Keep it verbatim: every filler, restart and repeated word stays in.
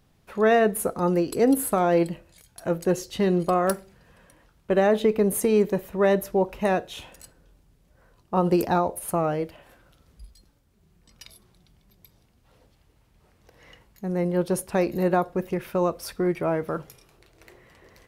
threads on the inside of this chin bar, but as you can see, the threads will catch on the outside. And then you'll just tighten it up with your Phillips screwdriver.